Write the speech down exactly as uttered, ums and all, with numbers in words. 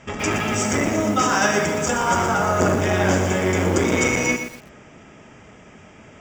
Steal my guitar and play